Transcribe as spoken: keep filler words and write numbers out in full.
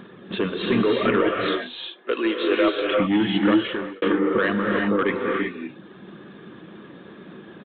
It's a single utterance that leaves it up to you, structure, grammar accordingly.